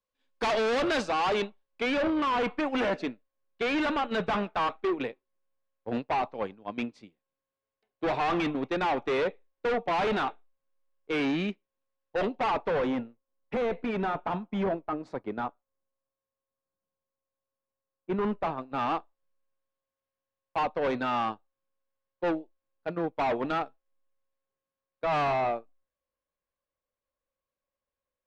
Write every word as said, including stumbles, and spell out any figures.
ka ona zain ke yong ngai pe ule chin ke lamat na dang tak pe ule ong pa toy nu aming chi tu hangin u te nau te to pai na ei ong pa toin happy na tampi hong tang sakina inun tang na pa toy na ko kanu pa una ka